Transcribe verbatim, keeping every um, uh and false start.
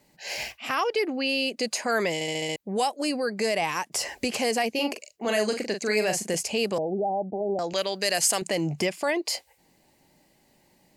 How did we determine what we were good at? Because I think when I look at the three of us at this table, we all bring a little bit of something different.